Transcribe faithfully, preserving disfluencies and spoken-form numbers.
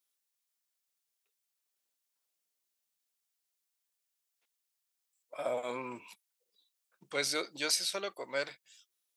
Am, pues yo yo sí suelo comer